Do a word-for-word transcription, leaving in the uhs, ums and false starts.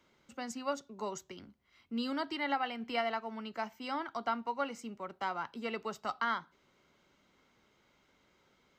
Suspensivos ghosting. Ni uno tiene la valentía de la comunicación o tampoco les importaba. Y yo le he puesto A.